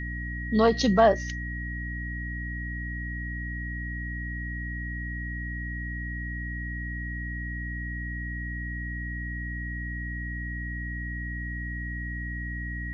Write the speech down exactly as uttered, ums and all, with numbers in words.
Noite Bus.